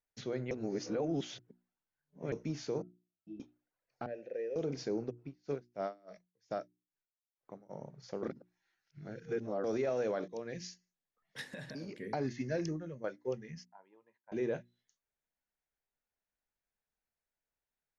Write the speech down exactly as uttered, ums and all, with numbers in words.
sueño en Nubes en el piso y alrededor del segundo piso está, está como sobre- de- rodeado de balcones y Ok. al final de uno de los balcones había una escalera